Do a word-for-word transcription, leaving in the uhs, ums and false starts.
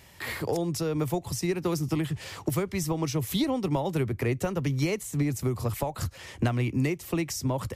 Und äh, wir fokussieren uns natürlich auf etwas, wo wir schon vierhundert Mal darüber geredet haben, aber jetzt wird es wirklich Fakt, nämlich Netflix macht